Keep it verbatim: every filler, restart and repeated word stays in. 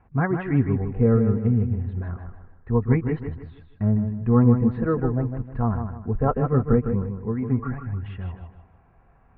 My retriever will carry an egg in his mouth to a great distance, and during a considerable length of time, without ever breaking or even cracking the shell.